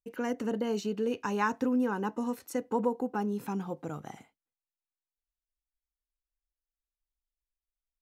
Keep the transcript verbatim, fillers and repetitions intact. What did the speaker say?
tvrdé židli a já trůnila na pohovce po boku paní Van Hoprové.